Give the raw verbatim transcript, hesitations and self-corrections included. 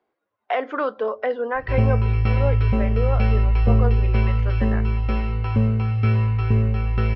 El fruto es un aquenio picudo y peludo de unos pocos milímetros de largo.